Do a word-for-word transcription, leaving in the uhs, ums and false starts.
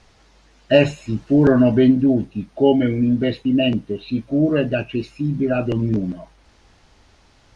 Essi furono venduti come un investimento sicuro ed accessibile ad ognuno.